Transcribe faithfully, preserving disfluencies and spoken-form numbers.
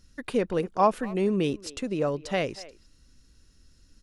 Kipling offered new meats to the old taste.